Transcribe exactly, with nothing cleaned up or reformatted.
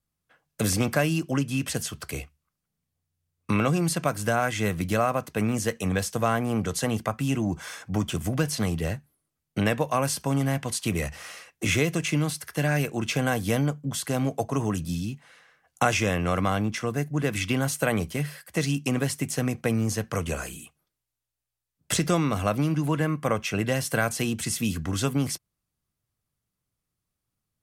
Vznikají u lidí předsudky. Mnohým se pak zdá, že vydělávat peníze investováním do cenných papírů buď vůbec nejde, nebo alespoň ne poctivě, že je to činnost, která je určena jen úzkému okruhu lidí a že normální člověk bude vždy na straně těch, kteří investicemi peníze prodělají. Přitom hlavním důvodem, proč lidé ztrácejí při svých burzovních